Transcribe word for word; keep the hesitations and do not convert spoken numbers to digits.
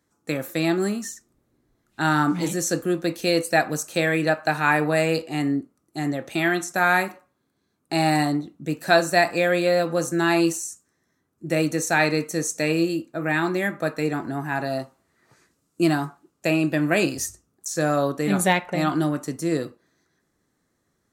their families? Um, right. Is this a group of kids that was carried up the highway and, and their parents died? And because that area was nice, they decided to stay around there, but they don't know how to, you know, they ain't been raised. So they don't, exactly. they don't know what to do.